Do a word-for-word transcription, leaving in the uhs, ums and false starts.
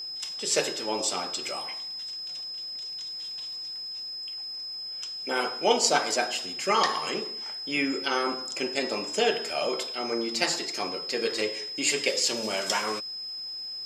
Just set it to one side to dry. Now, once that is actually dry, you um, can paint on the third coat, and when you test its conductivity, you should get somewhere around